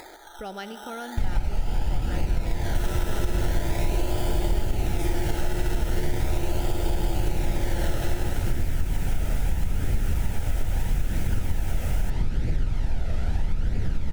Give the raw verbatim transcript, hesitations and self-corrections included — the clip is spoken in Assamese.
প্ৰমাণীকৰণ